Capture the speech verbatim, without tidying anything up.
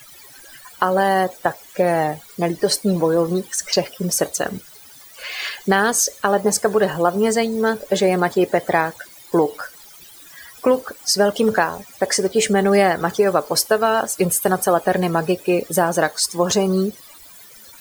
ale také nelítostný bojovník s křehkým srdcem. Nás ale dneska bude hlavně zajímat, že je Matěj Petrák kluk. Kluk s velkým K, tak se totiž jmenuje Matějova postava z inscenace Laterny Magiky Zázrak stvoření,